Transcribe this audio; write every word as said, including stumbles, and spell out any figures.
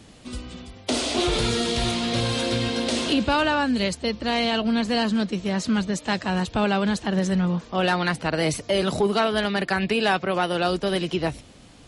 Y Paola Vandrés te trae algunas de las noticias más destacadas. Paola, buenas tardes de nuevo. Hola, buenas tardes. El juzgado de lo mercantil ha aprobado el auto de liquidación